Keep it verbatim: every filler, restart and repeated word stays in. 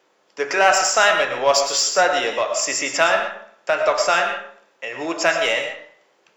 The class assignment was to study about Sisi Tan, Tan Tock San, and Wu Zhanyan.